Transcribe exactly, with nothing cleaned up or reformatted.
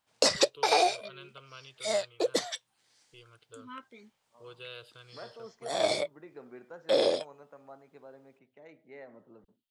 तो अनंत अंबानी तो नहीं ना कि मतलब हो जाए, ऐसा नहीं। मैं तो उसके बड़ी गंभीरता से अनंत अंबानी के बारे में कि क्या ही किया है मतलब